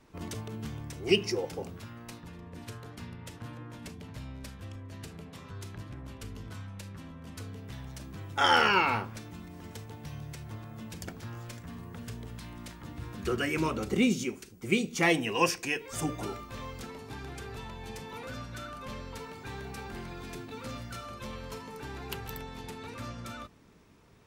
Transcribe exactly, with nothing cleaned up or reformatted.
Нічого. А! Додаємо до дріжджів дві чайні ложки цукру.